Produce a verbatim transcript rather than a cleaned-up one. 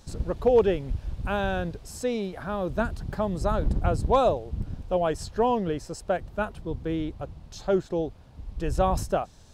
recording and see how that comes out as well, though I strongly suspect that will be a total disaster.